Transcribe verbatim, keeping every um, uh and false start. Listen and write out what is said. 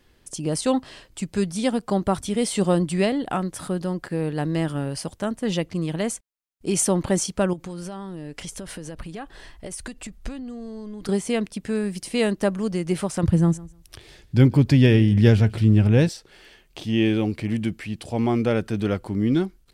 Tu peux dire qu'on partirait sur un duel entre donc, la maire sortante, Jacqueline Irles, et son principal opposant, Christophe Zapria. Est-ce que tu peux nous, nous dresser un petit peu vite fait un tableau des, des forces en présence ? D'un côté, il y a, il y a Jacqueline Irles, qui est donc élue depuis trois mandats à la tête de la commune,